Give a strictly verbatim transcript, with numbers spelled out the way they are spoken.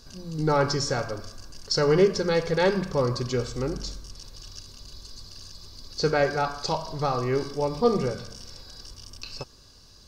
ninety-seven. So we need to make an endpoint adjustment to make that top value one hundred.